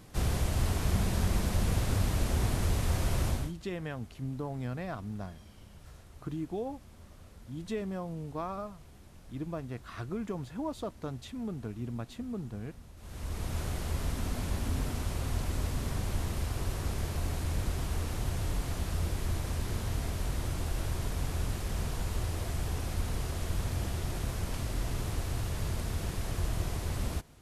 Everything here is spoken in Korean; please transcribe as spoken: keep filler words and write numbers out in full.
이재명, 김동연의 앞날, 그리고 이재명과 이른바 이제 각을 좀 세웠었던 친문들, 이른바 친문들,